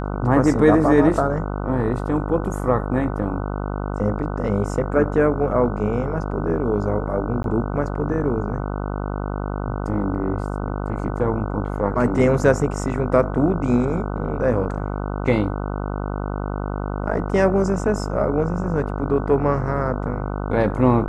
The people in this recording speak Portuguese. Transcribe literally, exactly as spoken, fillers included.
Mas tipo, assim, tipo, eles, eles, matar, né? é, eles têm um ponto fraco, né? Então. Sempre tem. Sempre vai ter algum, alguém mais poderoso. Algum grupo mais poderoso, né? Entendi. Tem que ter algum ponto fraco. Mas tem uns assim que se juntar tudinho, não derrota. Quem? Aí tem algumas exceções, algumas exceções, tipo o doutor Manhattan. É, pronto.